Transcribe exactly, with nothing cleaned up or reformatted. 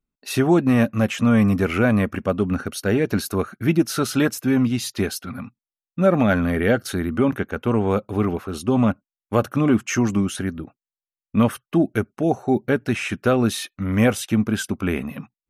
Сегодня ночное недержание при подобных обстоятельствах видится следствием естественным. Нормальная реакция ребенка, которого, вырвав из дома, воткнули в чуждую среду. Но в ту эпоху это считалось мерзким преступлением.